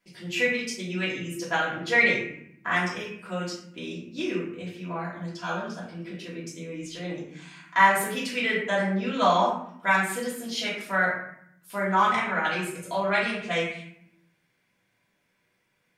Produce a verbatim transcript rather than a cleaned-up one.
to contribute to the U A E's development journey. And it could be you if you are a talent that can contribute to the U A E's journey. Um, so he tweeted that a new law grants citizenship for, for non-Emiratis. It's already in play.